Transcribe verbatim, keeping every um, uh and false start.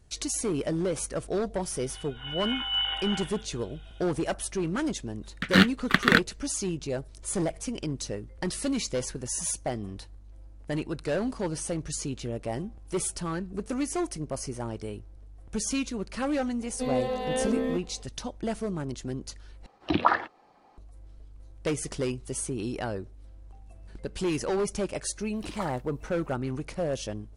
To see a list of all bosses for one individual or the upstream management, then you could create a procedure selecting into and finish this with a suspend. Then it would go and call the same procedure again, this time with the resulting boss's I D. Procedure would carry on in this way until it reached the top level management, basically the C E O. But please always take extreme care when programming recursion.